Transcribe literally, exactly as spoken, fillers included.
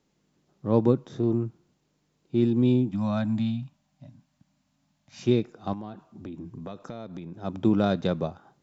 Robert Soon, Hilmi Johandi, and Shaikh Ahmad Bin Bakar Bin Abdullah Jabbar.